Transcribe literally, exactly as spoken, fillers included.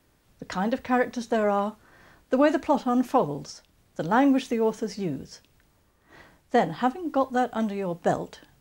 The kind of characters there are, the way the plot unfolds, the language the authors use. Then, having got that under your belt,